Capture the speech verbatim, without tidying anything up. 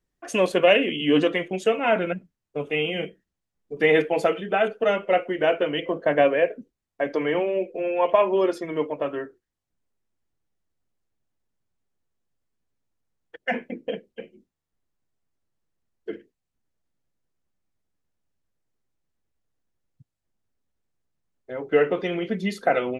Senão você vai. E hoje eu tenho funcionário, né? Então eu tenho, eu tenho responsabilidade para para cuidar também com com a galera. Aí tomei um, um apavoro assim no meu contador. É, o pior é que eu tenho muito disso, cara.